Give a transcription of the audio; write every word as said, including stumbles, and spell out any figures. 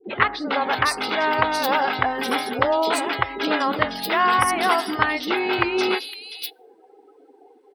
The actions of an actor, walking on the sky of my dreams.